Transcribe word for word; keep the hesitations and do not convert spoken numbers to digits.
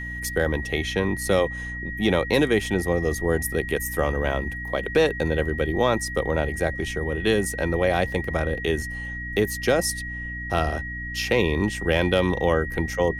experimentation. So, you know, innovation is one of those words that gets thrown around quite a bit and that everybody wants, but we're not exactly sure what it is. And the way I think about it is it's just uh, change, random or controlled